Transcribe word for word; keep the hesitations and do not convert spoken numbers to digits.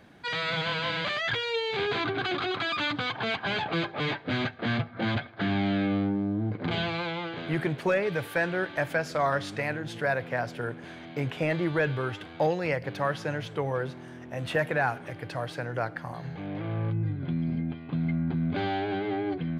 You can play the Fender F S R Standard Stratocaster in Candy Redburst only at Guitar Center stores, and check it out at guitar center dot com.